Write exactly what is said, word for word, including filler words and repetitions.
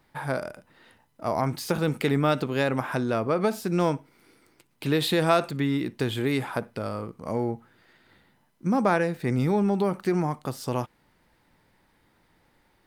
او عم تستخدم كلمات بغير محلها، بس انه كليشيهات بالتجريح حتى، او ما بعرف يعني. هو الموضوع كتير معقد صراحة.